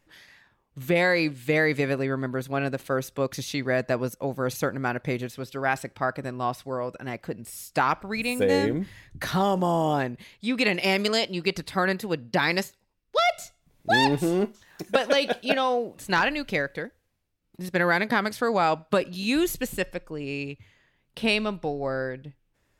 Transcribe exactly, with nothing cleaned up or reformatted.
very, very vividly remembers one of the first books that she read that was over a certain amount of pages was Jurassic Park and then Lost World, and I couldn't stop reading Same. them. Come on. You get an amulet and you get to turn into a dinosaur. What? What? Mm-hmm. But like, you know, it's not a new character. He's been around in comics for a while, but you specifically came aboard